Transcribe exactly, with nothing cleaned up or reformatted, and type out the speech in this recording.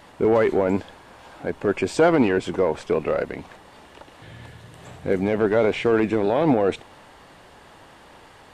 The white one I purchased seven years ago, still driving. I've never got a shortage of lawnmowers.